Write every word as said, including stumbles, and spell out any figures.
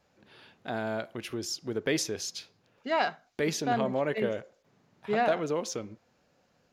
uh, which was with a bassist. Yeah. Bass and harmonica. Yeah. That was awesome.